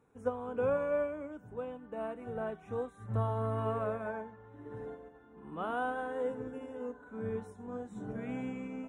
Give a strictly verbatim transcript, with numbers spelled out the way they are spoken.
On earth when Daddy lights your star, my little Christmas tree.